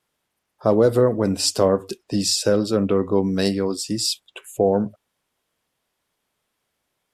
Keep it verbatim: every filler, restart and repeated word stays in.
However, when starved, these cells undergo meiosis to form